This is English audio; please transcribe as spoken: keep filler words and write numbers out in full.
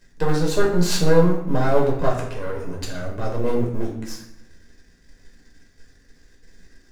There was a certain slim, mild apothecary in the town by the name of Meeks.